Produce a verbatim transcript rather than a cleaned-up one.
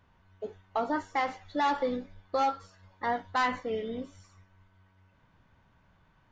It also sells clothing, books and fanzines.